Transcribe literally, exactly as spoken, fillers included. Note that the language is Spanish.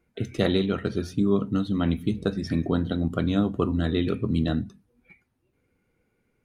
Este alelo recesivo no se manifiesta si se encuentra acompañado por un alelo dominante.